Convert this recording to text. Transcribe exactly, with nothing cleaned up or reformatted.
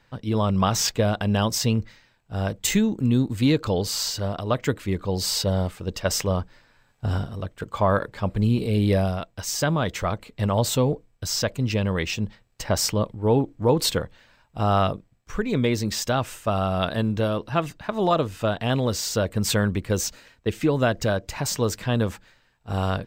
Elon Musk uh, announcing uh, two new vehicles, uh, electric vehicles uh, for the Tesla uh, electric car company, a, uh, a semi-truck and also a second-generation Tesla Ro- Roadster. Uh, pretty amazing stuff, uh, and uh, have, have a lot of uh, analysts uh, concerned because they feel that uh, Tesla's kind of uh,